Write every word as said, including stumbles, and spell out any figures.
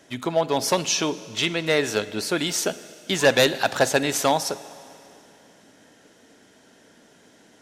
du commandant Sancho Jiménez de Solís, Isabelle après sa naissance.